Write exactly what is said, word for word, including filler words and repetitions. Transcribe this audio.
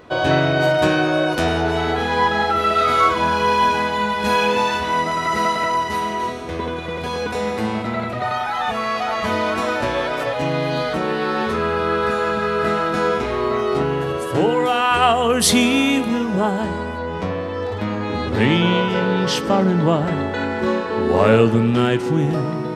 For hours he will lie, range far and wide, while the night wind